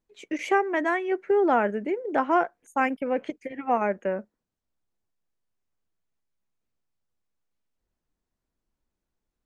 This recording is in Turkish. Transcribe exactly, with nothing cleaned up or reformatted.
hiç üşenmeden yapıyorlardı değil mi? Daha sanki vakitleri vardı.